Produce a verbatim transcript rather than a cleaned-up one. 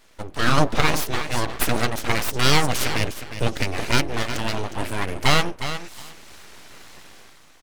bypass natin sa oras now, we should be looking ahead, not doing what we've already done.